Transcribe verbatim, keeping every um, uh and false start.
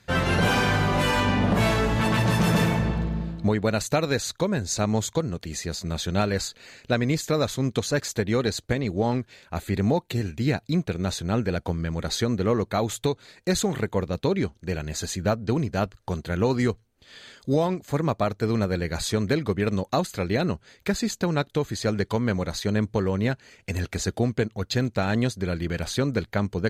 Muy buenas tardes. Comenzamos con noticias nacionales. La ministra de Asuntos Exteriores, Penny Wong, afirmó que el Día Internacional de la Conmemoración del Holocausto es un recordatorio de la necesidad de unidad contra el odio. Wong forma parte de una delegación del gobierno australiano que asiste a un acto oficial de conmemoración en Polonia en el que se cumplen ochenta años de la liberación del campo de